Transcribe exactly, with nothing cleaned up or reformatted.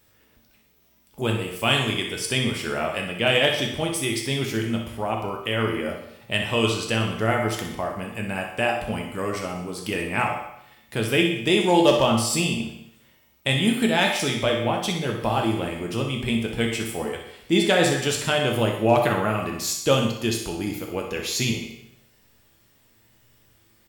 when they finally get the extinguisher out, and the guy actually points the extinguisher in the proper area and hoses down the driver's compartment, and at that point Grosjean was getting out. Because they, they rolled up on scene. And you could actually, by watching their body language, let me paint the picture for you. These guys are just kind of like walking around in stunned disbelief at what they're seeing.